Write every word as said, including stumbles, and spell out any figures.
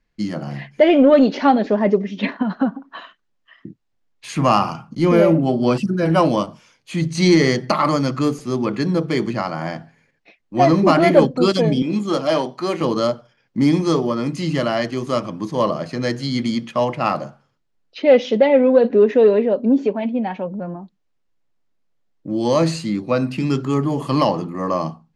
记下来。但是如果你唱的时候，它就不是这样。是吧？因为对，我我现在让我去记大段的歌词，我真的背不下来。我能把这它副歌的首歌的部分，名字还有歌手的名字我能记下来，就算很不错了。现在记忆力超差的。确实，但是如果比如说有一首你喜欢听哪首歌吗？我喜欢听的歌都是很老的歌了。